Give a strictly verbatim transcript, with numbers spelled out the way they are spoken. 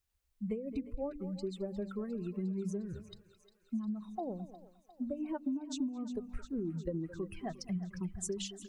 Their deportment is rather grave and reserved, and on the whole, they have much more of the prude than the coquette in their composition.